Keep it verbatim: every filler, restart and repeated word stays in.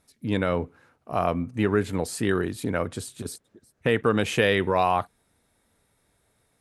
you know, um, the original series, you know, just just paper mache rock.